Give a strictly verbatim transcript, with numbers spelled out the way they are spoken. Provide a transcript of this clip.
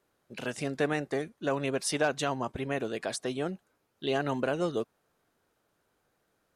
Recientemente, la Universidad Jaume I de Castellón le ha nombrado doctor.